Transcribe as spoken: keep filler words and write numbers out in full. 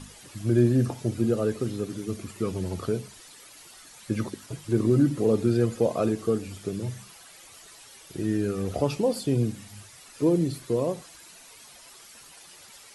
Mais les livres qu'on devait lire à l'école, je les avais déjà tous lus avant de rentrer. Et du coup, je l'ai relu pour la deuxième fois à l'école, justement. Et euh, franchement, c'est une bonne histoire.